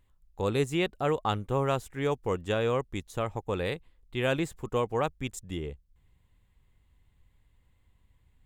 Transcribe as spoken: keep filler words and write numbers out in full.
Collegiate আৰু আন্তঃৰাষ্ট্ৰীয় পৰ্যায়ৰ পিটছাৰসকলে তিৰাল্লিশ ফুটৰ পৰা পিটছ দিয়ে।